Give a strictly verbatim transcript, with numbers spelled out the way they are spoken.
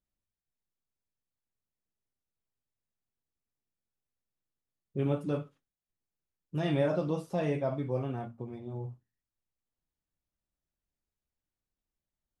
फिर मतलब, नहीं मेरा तो दोस्त था एक, आप भी बोला ना आपको मैंने वो।